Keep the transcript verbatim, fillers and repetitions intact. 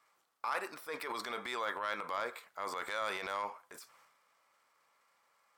I didn't think it was going to be like riding a bike. I was like, oh, you know, it's